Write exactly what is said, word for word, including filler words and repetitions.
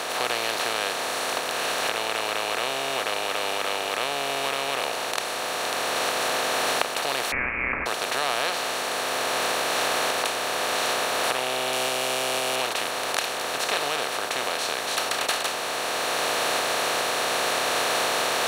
putting into it. twenty worth of drive. It's getting with it for a two by six.